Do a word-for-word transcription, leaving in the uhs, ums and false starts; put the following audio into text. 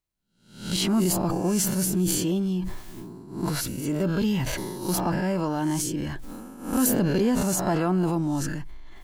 Почему беспокойство, смятение? Господи, да бред, успокаивала она себя. Просто бред воспаленного мозга.